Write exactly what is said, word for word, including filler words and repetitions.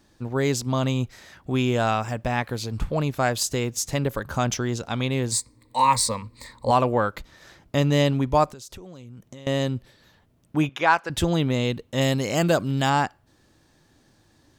raised money. We uh, had backers in twenty-five states, ten different countries. I mean, it was awesome. A lot of work. And then we bought this tooling, and we got the tooling made, and it ended up not